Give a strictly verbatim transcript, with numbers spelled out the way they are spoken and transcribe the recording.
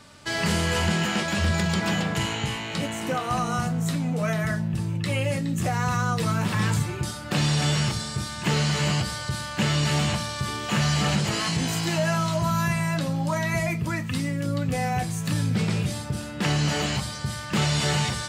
It's gone somewhere in Tallahassee. I'm still lying awake with you next to me.